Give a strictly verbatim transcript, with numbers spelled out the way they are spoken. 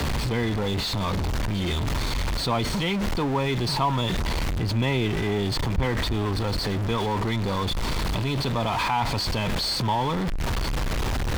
very, very snug, medium. So I think the way this helmet is made is compared to, let's say, Biltwell Gringos, I think it's about a half a step smaller.